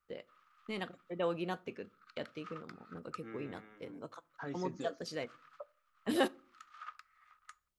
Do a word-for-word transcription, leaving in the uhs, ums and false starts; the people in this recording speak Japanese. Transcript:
て、ね、なんかそれで補っていく、やっていくのもなんか結構いいなって、なんか思っちゃった次第。